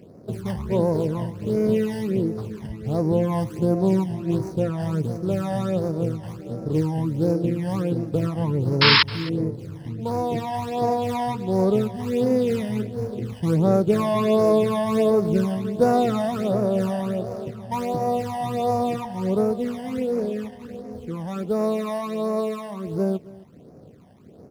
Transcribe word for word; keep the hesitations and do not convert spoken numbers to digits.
هوا آسمون مثل اصلا روزنی عند عاشقی ما مردیم شهدا زنده ما مردیم شهدا زنده